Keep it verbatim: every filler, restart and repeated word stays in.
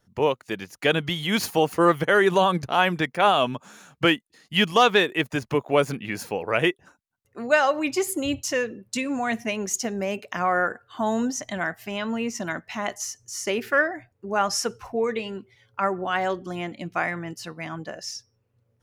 book that it's going to be useful for a very long time to come, but you'd love it if this book wasn't useful, right? Well, we just need to do more things to make our homes and our families and our pets safer while supporting our wildland environments around us.